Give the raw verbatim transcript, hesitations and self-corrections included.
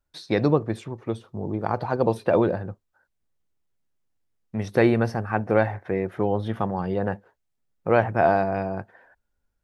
يا دوبك بيصرفوا فلوسهم وبيبعتوا حاجة بسيطة أوي لأهلهم. مش زي مثلا حد رايح في في وظيفة معينة، رايح بقى